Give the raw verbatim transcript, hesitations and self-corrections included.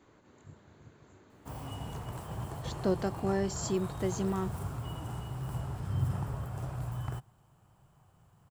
что такое симпозима